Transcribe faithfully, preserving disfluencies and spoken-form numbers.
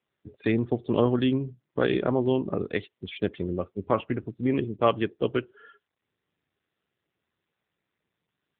zehn, fünfzehn Euro liegen bei Amazon. Also echt ein Schnäppchen gemacht. Ein paar Spiele funktionieren nicht, ein paar habe ich jetzt doppelt.